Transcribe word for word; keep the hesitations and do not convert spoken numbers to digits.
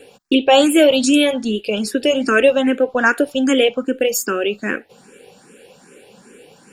Il paese ha origini antiche, il suo territorio venne popolato fin dalle epoche preistoriche.